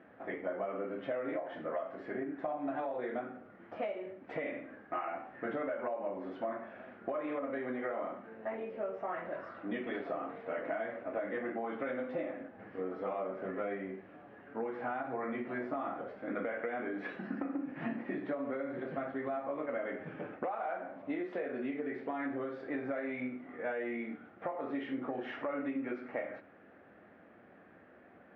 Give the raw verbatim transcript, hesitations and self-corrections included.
I think they won it at a charity auction, the right to sit in. Tom, how old are you, man? Ten. Ten. Alright. We're talking about role models this morning. What do you want to be when you grow up? A nuclear scientist. Nuclear scientist, okay. I think every boy's dream at ten was either to be Royce Hart or a nuclear scientist. In the background is, is John Burns, who just makes me laugh by looking at him. Righto, you said that you could explain to us is a, a proposition called Schrodinger's cat.